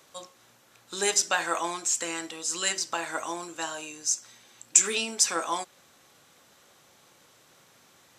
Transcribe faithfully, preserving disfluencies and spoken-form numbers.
lives by her own standards, lives by her own values, dreams her own